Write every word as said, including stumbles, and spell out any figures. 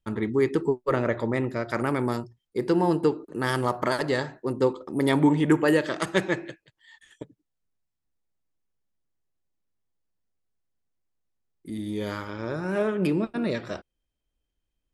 delapan ribu itu kurang rekomen Kak, karena memang itu mah untuk nahan lapar aja, untuk menyambung hidup aja Kak. Iya, gimana ya Kak?